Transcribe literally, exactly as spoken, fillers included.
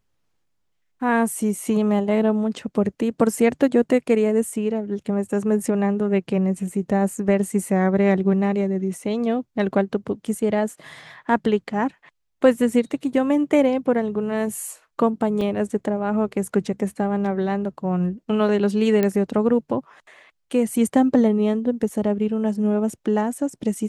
Ah, sí, sí, me alegro mucho por ti. Por cierto, yo te quería decir, al que me estás mencionando, de que necesitas ver si se abre algún área de diseño al cual tú pu- quisieras aplicar. Pues decirte que yo me enteré por algunas compañeras de trabajo que escuché que estaban hablando con uno de los líderes de otro grupo, que sí están planeando empezar a abrir unas nuevas plazas